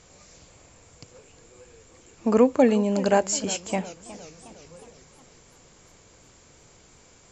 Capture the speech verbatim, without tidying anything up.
группа ленинград сиськи